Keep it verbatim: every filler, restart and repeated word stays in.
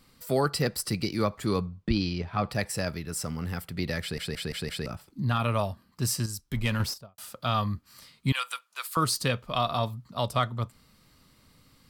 Four tips to get you up to a B. How tech savvy does someone have to be to actually, actually, actually, actually stuff? Not at all. This is beginner stuff. Um, you know, the, the first tip, uh, I'll I'll talk about